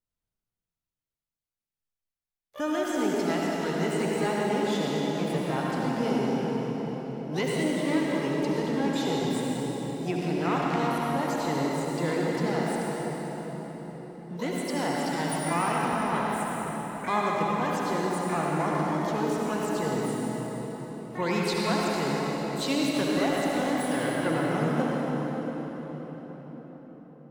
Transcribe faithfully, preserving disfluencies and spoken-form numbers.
The listening test for this examination is about to begin. Listen carefully to the directions. You cannot ask questions during the test. This test has five parts. All of the questions are multiple choice questions. For each question, choose the best answer from among the